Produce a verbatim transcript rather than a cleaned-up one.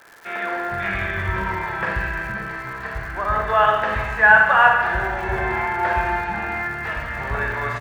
Quando a luz se apagou.